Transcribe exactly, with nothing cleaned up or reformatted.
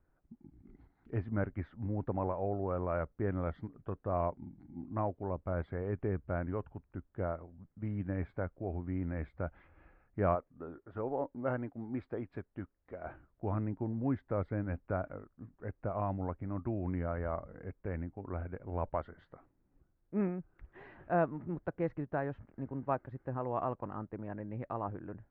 esimerkiksi muutamalla oluella ja pienellä tota, naukulla pääsee eteenpäin. Jotkut tykkää viineistä, kuohuviineistä. Ja se on vähän niin kuin mistä itse tykkää, kunhan niin kuin muistaa sen, että, että aamullakin on duunia ja ettei niin kuin lähde lapasesta. Mm. Ö, mutta keskitytään, jos niin kuin vaikka sitten haluaa Alkon antimia, niin niihin alahyllyn